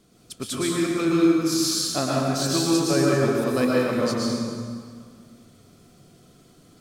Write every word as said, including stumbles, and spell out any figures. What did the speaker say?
It's between the booths and is still available for latecomers.